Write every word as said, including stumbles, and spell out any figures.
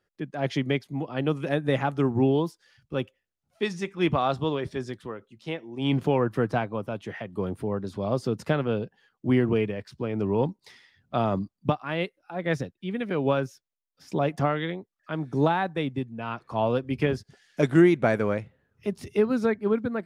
it actually makes, I know that they have the rules, but like physically possible, the way physics work, you can't lean forward for a tackle without your head going forward as well. So it's kind of a weird way to explain the rule. Um, but I, like I said, even if it was slight targeting, I'm glad they did not call it because agreed, by the way, it's, it was like, it would have been like